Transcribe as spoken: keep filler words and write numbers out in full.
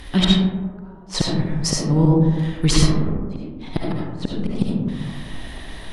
I should serve soul, receive, and serve the king.